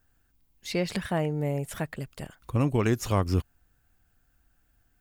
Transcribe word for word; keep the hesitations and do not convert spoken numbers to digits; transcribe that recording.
שיש לך עם יצחק קלפטר? קודם כל, יצחק זה